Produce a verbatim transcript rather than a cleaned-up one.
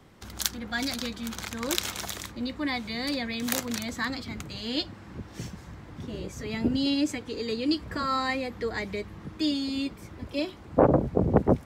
Ada banyak jenis sus. Ini pun ada yang rainbow punya, sangat cantik. Okay, so yang ni sakit ialah unicorn, yang tu ada teeth. Okay.